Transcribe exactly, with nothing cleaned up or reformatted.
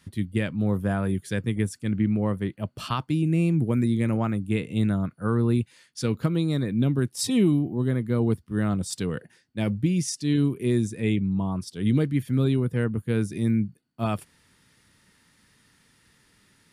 to get more value, because I think it's going to be more of a, a poppy name, one that you're going to want to get in on early. So coming in at number two, we're going to go with Breanna Stewart. Now, B. Stu is a monster. You might be familiar with her because in uh,